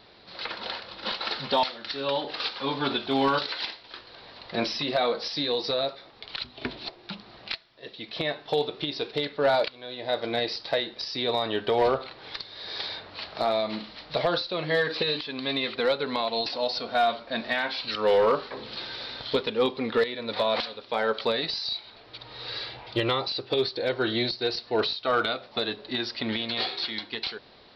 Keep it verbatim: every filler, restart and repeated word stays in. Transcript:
dollar bill over the door and see how it seals up. If you can't pull the piece of paper out, you know you have a nice tight seal on your door. Um, the Hearthstone Heritage and many of their other models also have an ash drawer with an open grate in the bottom of the fireplace. You're not supposed to ever use this for startup, but it is convenient to get your